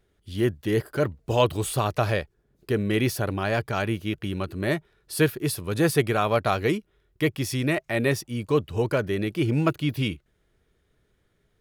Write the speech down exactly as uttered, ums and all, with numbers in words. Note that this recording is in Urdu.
یہ دیکھ کر بہت غصہ آتا ہے کہ میری سرمایہ کاری کی قیمت میں صرف اس وجہ سے گراوٹ آ گئی کہ کسی نے این ایس ای کو دھوکہ دینے کی ہمت کی تھی۔